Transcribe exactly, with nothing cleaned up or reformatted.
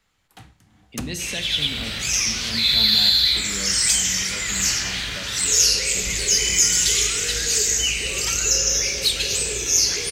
In this section of the Intel Mac videos on the opening concept